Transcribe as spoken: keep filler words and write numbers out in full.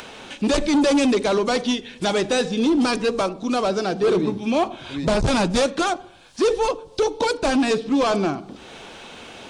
Ndeki ndenge ndekalobaki na États-Unis malgré bankuna bazana de regroupement bazana de cas il faut tout compte en esprit wana